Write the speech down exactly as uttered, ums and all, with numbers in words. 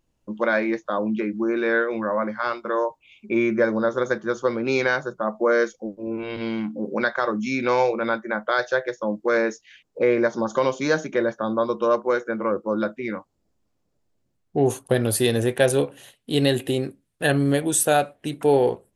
por ahí está un Jay Wheeler, un Rauw Alejandro, y de algunas otras artistas femeninas está pues un, una Karol G, ¿no? Una Nati Natasha, que son pues eh, las más conocidas y que la están dando toda pues dentro del pop latino. Uf, bueno, sí, en ese caso, y en el team, a mí me gusta tipo